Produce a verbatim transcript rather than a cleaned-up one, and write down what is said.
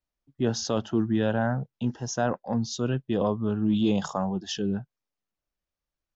یا ساطور بیارم این پسر عنصر بی‌آبرویی این خانواده شده